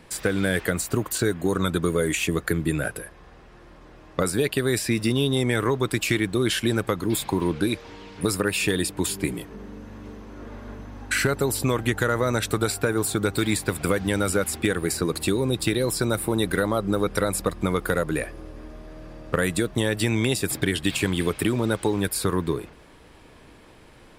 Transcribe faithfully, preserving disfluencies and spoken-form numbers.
Стальная конструкция горнодобывающего комбината. Позвякивая соединениями, роботы чередой шли на погрузку руды, возвращались пустыми. Шаттл с Норги-каравана, что доставил сюда туристов два дня назад с первой Салактиона, терялся на фоне громадного транспортного корабля. Пройдет не один месяц, прежде чем его трюмы наполнятся рудой.